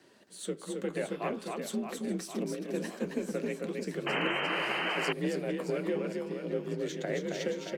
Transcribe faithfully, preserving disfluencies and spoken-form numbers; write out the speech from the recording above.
zur Gruppe der Hartzugsinstrumente, das ist ein recht lustiger Name, also wie ein Akkordeon oder wie eine steirische